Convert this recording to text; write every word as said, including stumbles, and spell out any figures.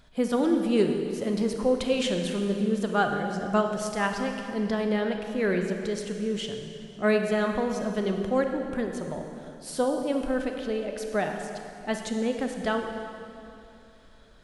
His own views and his quotations from the views of others about the static and dynamic theories of distribution are examples of an important principle so imperfectly expressed as to make us doubt